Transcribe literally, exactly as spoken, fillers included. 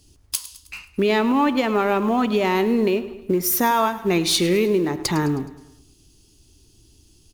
Mia moja mara moja ya nne ni sawa na ishirini na tano.